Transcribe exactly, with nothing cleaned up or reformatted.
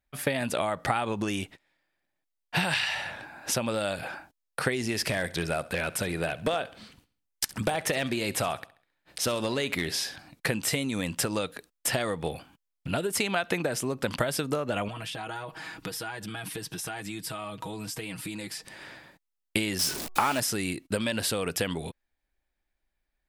fans are probably some of the craziest characters out there, I'll tell you that. But back to N B A talk. So the Lakers continuing to look terrible. Another team I think that's looked impressive, though, that I want to shout out, besides Memphis, besides Utah, Golden State, and Phoenix, is honestly the Minnesota Timberwolves.